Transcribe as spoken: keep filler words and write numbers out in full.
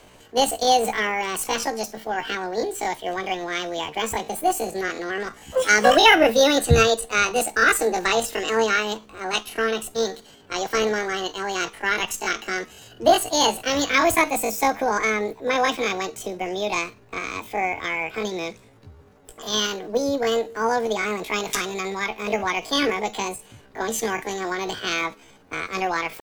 This is our uh, special just before Halloween, so if you're wondering why we are dressed like this, this is not normal. Uh, but we are reviewing tonight uh, this awesome device from L E I Electronics, Incorporated. Uh, you'll find them online at L E I products dot com. This is, I mean, I always thought this is so cool. Um, my wife and I went to Bermuda uh, for our honeymoon, and we went all over the island trying to find an underwater, underwater camera because going snorkeling, I wanted to have uh, underwater